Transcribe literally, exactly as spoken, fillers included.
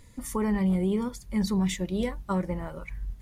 fueron añadidos, en su mayoría, a ordenador.